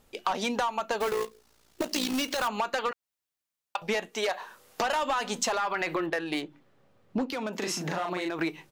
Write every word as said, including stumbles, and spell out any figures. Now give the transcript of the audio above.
ಅಹಿಂದ ಮತಗಳು ಮತ್ತು ಇನ್ನಿತರ ಮತಗಳು ಅಭ್ಯರ್ಥಿಯ ಪರವಾಗಿ ಚಲಾವಣೆಗೊಂಡಲ್ಲಿ ಮುಖ್ಯಮಂತ್ರಿ ಸಿದ್ದರಾಮಯ್ಯನವರಿಗೆ